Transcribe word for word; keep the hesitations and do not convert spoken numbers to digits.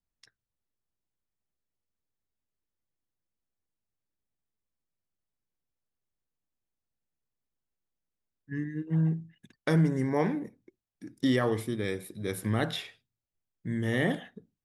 Hmm, un minimum, il y a aussi des, des matchs, mais